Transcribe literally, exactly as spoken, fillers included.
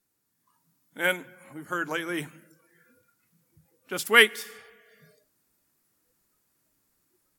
And we've heard lately, just wait.